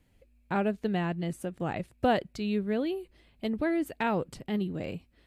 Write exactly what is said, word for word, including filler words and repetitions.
out of the madness of life. But do you really? And where is out anyway?